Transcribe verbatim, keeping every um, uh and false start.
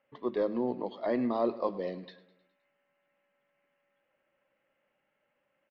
wird er nur noch einmal erwähnt.